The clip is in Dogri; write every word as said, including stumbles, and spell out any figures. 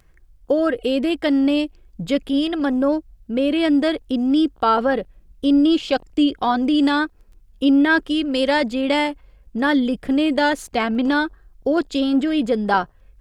होर एह्दे कन्नै जकीन मन्नो मेरे अंदर इन्नी पावर इन्नी शक्ति औंदी ना इन्ना कि मेरा जेह्ड़ा ऐ ना लिखने दा स्टैमिना ओह् चेंज होई जंदा।